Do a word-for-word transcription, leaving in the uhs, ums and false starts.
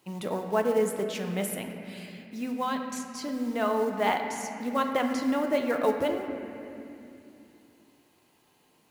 or what it is that you're missing. You want to know that, you want them to know that you're open